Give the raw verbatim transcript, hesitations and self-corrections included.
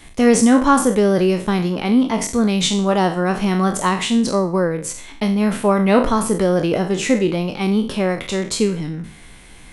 There is no possibility of finding any explanation whatever of Hamlet's actions or words, and therefore no possibility of attributing any character to him.